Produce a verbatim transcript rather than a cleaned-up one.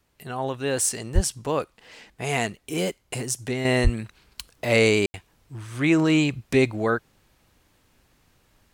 in all of this. In this book, man, it has been a really big work